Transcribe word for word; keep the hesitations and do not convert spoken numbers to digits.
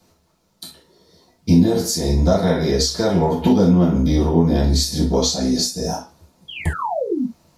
Inertzia indarrari esker lortu genuen bihurgunean istripua saihestea.